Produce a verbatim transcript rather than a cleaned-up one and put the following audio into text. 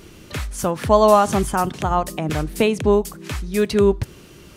So follow us on SoundCloud and on Facebook, YouTube.